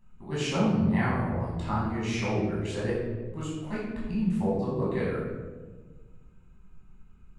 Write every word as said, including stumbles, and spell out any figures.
It was so narrow on Tanya's shoulders that it was quite painful to look at her.